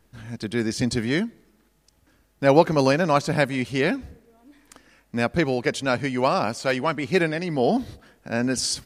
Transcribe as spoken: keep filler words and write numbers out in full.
I had to do this interview. Now, welcome, Alina. Nice to have you here. Now, people will get to know who you are, so you won't be hidden anymore. And it's